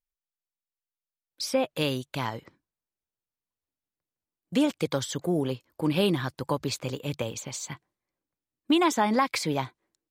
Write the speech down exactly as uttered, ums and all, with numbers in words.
Se ei käy. Vilttitossu kuuli, kun Heinähattu kopisteli eteisessä. Minä sain läksyjä,